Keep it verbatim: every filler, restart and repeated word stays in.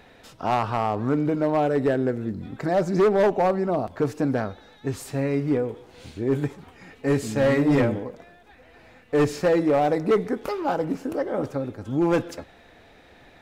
አሃ ምንድነው ማድረግ ያለብኝ ምክንያቱም ዜማው ቋሚ ነው ክፍት እንዳው እሰየው እሰየው እሰየው አረገ ግጥም አረገ ሲዘጋው ተወልከት ውበት